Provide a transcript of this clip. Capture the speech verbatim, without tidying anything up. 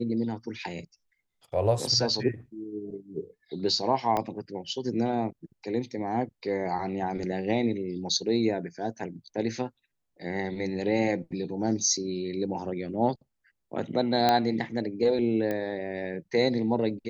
اللي منها طول حياتي. خلاص بس يا صديقي، ماشي. بصراحة أنا كنت مبسوط إن أنا اتكلمت معاك آه، عن يعني الأغاني المصرية بفئاتها المختلفة، آه، من راب لرومانسي لمهرجانات. وأتمنى يعني إن إحنا نتقابل آه، تاني المرة الجاية.